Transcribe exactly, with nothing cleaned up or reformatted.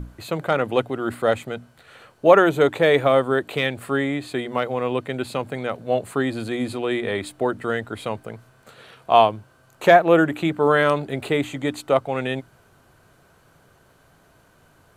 some kind of liquid refreshment. Water is okay, however, it can freeze, so you might want to look into something that won't freeze as easily, a sport drink or something. Um, cat litter to keep around in case you get stuck on an in